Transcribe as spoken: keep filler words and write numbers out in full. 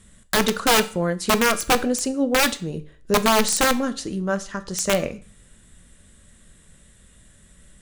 I declare, Florence, you have not spoken a single word to me, though there is so much that you must have to say.